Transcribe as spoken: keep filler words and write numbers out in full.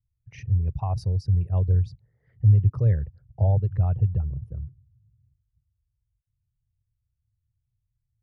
and the apostles and the elders, and they declared all that God had done with them.